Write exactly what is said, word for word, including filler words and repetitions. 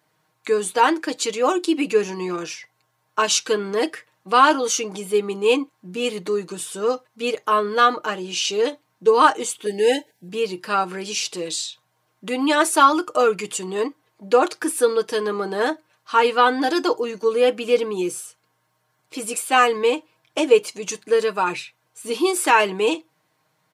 gözden kaçırıyor gibi görünüyor. Aşkınlık, varoluşun gizeminin bir duygusu, bir anlam arayışı, doğaüstünü bir kavrayıştır. Dünya Sağlık Örgütü'nün dört kısımlı tanımını hayvanlara da uygulayabilir miyiz? Fiziksel mi? Evet, vücutları var. Zihinsel mi?